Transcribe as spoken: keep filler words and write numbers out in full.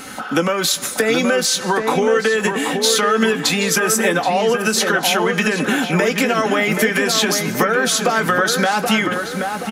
The most famous, the most recorded, famous recorded sermon of Jesus in all of the scripture. We've been making our way through this just verse by verse. Matthew